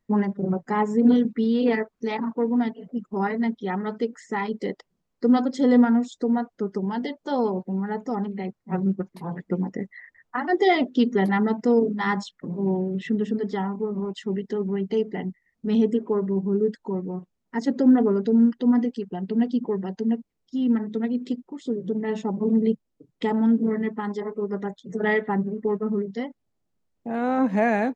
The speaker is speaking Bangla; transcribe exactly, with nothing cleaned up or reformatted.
মনে করো কাজিনের বিয়ে আর প্ল্যান করবো না, এটা ঠিক হয় নাকি? আমরা তো এক্সাইটেড। তোমরা তো ছেলে মানুষ, তোমার তো তোমাদের তো তোমরা তো অনেক দায়িত্ব পালন করতে হবে তোমাদের। আমাদের আর কি প্ল্যান, আমরা তো নাচবো, সুন্দর সুন্দর জামা পরবো, ছবি তুলবো, এটাই প্ল্যান। মেহেদি করব, হলুদ করব। আচ্ছা তোমরা বলো, তোম- তোমাদের কি প্ল্যান? তোমরা কি করবা? তোমরা কি মানে তোমরা কি ঠিক করছো যে তোমরা সবাই মিলে কেমন ধরনের পাঞ্জাবি পরবা বা কি কালারের পাঞ্জাবি পরবা হলুদে? আহ হ্যাঁ,